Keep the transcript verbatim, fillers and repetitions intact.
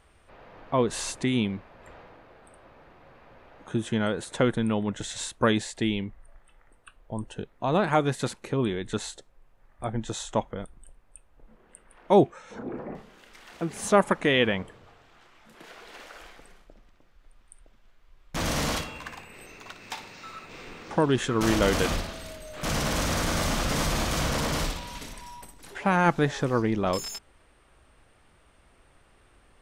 Oh, it's steam. Because, you know, it's totally normal just to spray steam onto it. I like how this doesn't kill you. It just... I can just stop it. Oh! I'm suffocating. Probably should have reloaded. Probably should have reloaded.